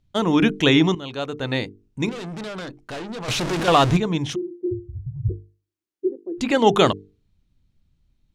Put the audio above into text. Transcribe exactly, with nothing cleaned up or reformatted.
ഞാൻ ഒരു ക്ലെയിമും നൽകാതെ തന്നെ നിങ്ങൾ എന്തിനാണ് കഴിഞ്ഞ വർഷത്തേക്കാൾ അധികം ഇൻഷുറൻസ് പറ്റിക്കാൻ നോക്കുകയാണോ?